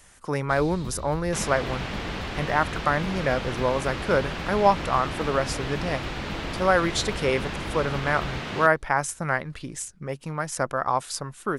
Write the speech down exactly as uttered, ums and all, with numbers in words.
Luckily, my wound was only a slight one, and after binding it up as well as I could, I walked on for the rest of the day, till I reached a cave at the foot of a mountain, where I passed the night in peace, making my supper off some fruit